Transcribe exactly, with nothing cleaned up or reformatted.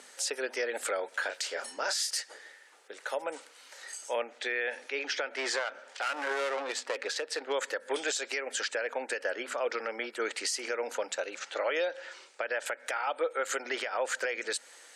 Sekretärin Frau Katja Mast. Willkommen. Und äh, Gegenstand dieser Anhörung ist der Gesetzentwurf der Bundesregierung zur Stärkung der Tarifautonomie durch die Sicherung von Tariftreue bei der Vergabe öffentlicher Aufträge des